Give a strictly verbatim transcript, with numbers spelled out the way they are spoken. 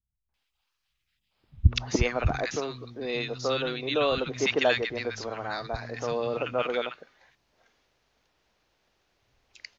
Sí, es verdad, eso de eh, todo lo de vinilo, lo que sí es que la que tiene es súper buena onda, eso lo, lo reconozco.